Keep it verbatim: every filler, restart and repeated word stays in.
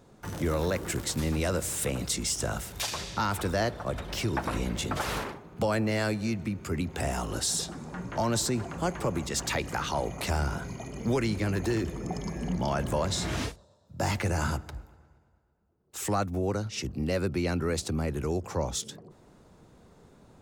your electrics and any other fancy stuff. After that, I'd kill the engine. By now, you'd be pretty powerless. Honestly, I'd probably just take the whole car. What are you gonna do? My advice? Back it up. Floodwater should never be underestimated or crossed.